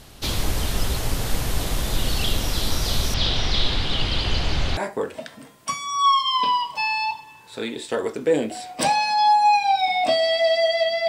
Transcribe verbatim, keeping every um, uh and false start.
backward. So you start with the bends.